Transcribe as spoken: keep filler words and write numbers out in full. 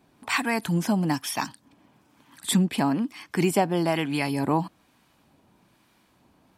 팔 회 동서문학상, 중편 그리자벨라를 위하여로